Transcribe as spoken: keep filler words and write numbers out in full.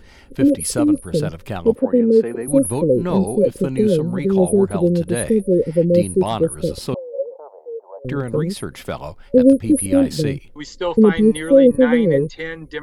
fifty-seven percent of Californians say they would vote no if the Newsom recall were held today. Dean Bonner is Associate Director and Research Fellow at the P P I C. We still find nearly nine in ten